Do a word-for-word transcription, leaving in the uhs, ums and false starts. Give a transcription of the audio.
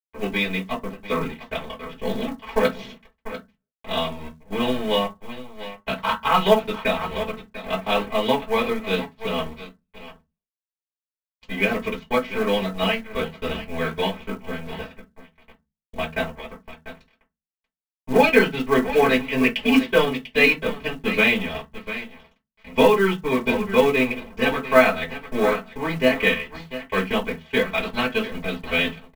will be in the upper thirties. So a little crisp. Um, we'll, uh, we'll, uh, I, I love the sky. I love it. I, I love weather that, um, you gotta put a sweatshirt on at night, but uh, you can wear a golf shirt during the day. My kind of weather. Reuters is reporting in the Keystone State of Pennsylvania, voters who have been voting Democratic for three decades are jumping ship. That is not just in Pennsylvania.